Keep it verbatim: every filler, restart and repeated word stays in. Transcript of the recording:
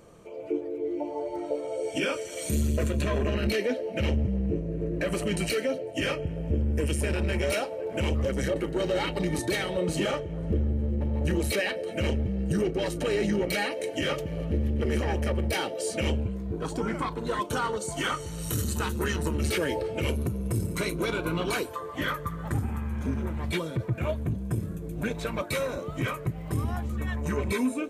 Yep. Ever told on a nigga? No. Ever squeezed the trigger? Yep. Ever set a nigga up? No. Ever helped a brother out when he was down on his luck? You a sap? No. You a boss player? You a Mac? Yep. Let me hold a couple dollars? No. Y'all still be popping y'all collars? Yep. Stock rims on the straight? No. Paint wetter than a lake? Yep. Voodoo in my blood? No. Bitch, I'm a thug? Yep. You a loser?